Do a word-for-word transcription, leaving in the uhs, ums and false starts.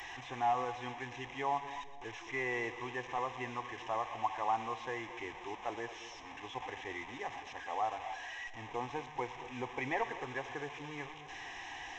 mencionado desde un principio es que tú ya estabas viendo que estaba como acabándose y que tú tal vez incluso preferirías que se acabara. Entonces, pues lo primero que tendrías que definir